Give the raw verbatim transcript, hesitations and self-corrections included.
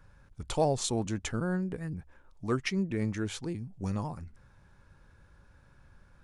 The tall soldier turned and, lurching dangerously, went on.